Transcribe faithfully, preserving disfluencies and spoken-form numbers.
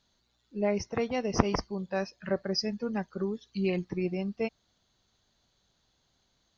La estrella de seis puntas representa una cruz y el tridente en medio.